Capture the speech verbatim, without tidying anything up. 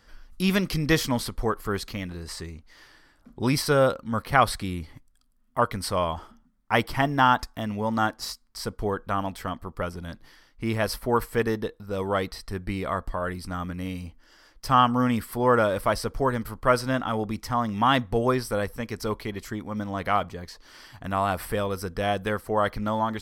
even conditional support for his candidacy. Lisa Murkowski, Arkansas. I cannot and will not support Donald Trump for president. He has forfeited the right to be our party's nominee. Tom Rooney, Florida. If I support him for president, I will be telling my boys that I think it's okay to treat women like objects, and I'll have failed as a dad. Therefore, I can no longer